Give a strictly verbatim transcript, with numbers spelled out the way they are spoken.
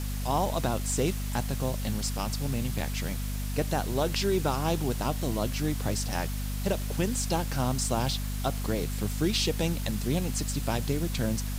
all about safe, ethical, and responsible manufacturing. Get that luxury vibe without the luxury price tag. Hit up quince dot com slash upgrade for free shipping and three sixty-five day returns